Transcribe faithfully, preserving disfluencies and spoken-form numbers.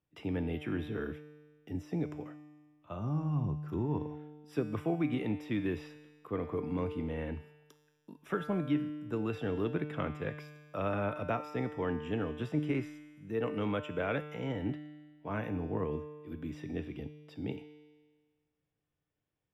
Tema Nature Reserve in Singapore. Oh, cool. So before we get into this quote-unquote monkey man, first let me give the listener a little bit of context uh, about Singapore in general, just in case they don't know much about it and why in the world it would be significant to me.